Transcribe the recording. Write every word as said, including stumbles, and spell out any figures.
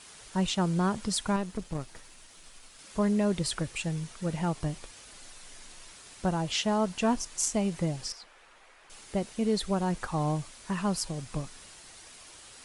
I shall not describe the book, for no description would help it. But I shall just say this, that it is what I call a household book.